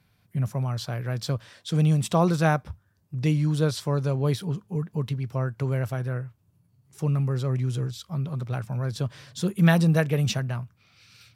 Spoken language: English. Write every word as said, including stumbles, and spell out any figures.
you know, from our side, right? So so when you install this app, they use us for the voice o- o- O T P part to verify their phone numbers or users on the, on the platform, right? So so imagine that getting shut down.